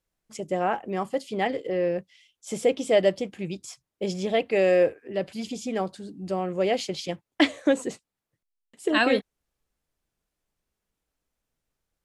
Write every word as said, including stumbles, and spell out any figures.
et cetera. Mais en fait, au final, euh, c'est celle qui s'est adaptée le plus vite. Et je dirais que la plus difficile en tout, dans le voyage, c'est le chien. c'est, c'est ah oui.